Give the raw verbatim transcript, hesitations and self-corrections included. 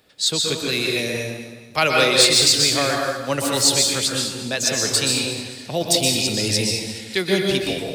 so quickly. And by the way, she's a sweetheart, wonderful, sweet person. Met some of her team. The whole team is amazing. They're good people.